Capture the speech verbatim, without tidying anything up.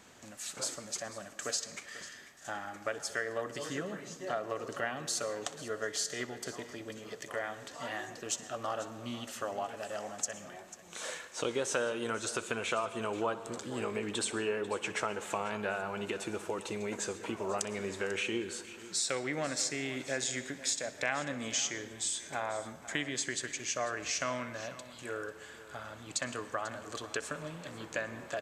you know, from the standpoint of twisting. Um, but it's very low to the heel, uh, low to the ground, so you're very stable typically when you hit the ground, and there's not a need for a lot of that elements anyway. So I guess, uh, you know, just to finish off, you know, what, you know, maybe just reiterate what you're trying to find uh, when you get through the fourteen weeks of people running in these various shoes. So we want to see, as you step down in these shoes, um, previous research has already shown that you're, um, you tend to run a little differently, and you then, that